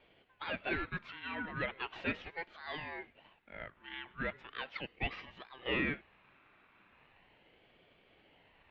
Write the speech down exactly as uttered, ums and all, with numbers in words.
I gave it to you, you got access to it to you. And we have to answer questions that I learned.